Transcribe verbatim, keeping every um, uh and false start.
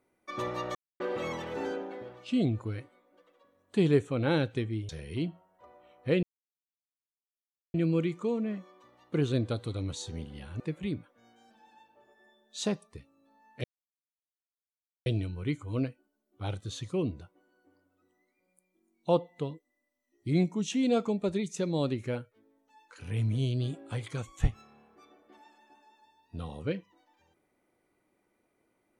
cinque. Telefonatevi. sei. Ennio Morricone presentato da Massimiliano prima. sette. Ennio Morricone parte seconda. otto. In cucina con Patrizia Modica. Cremini al caffè. nove.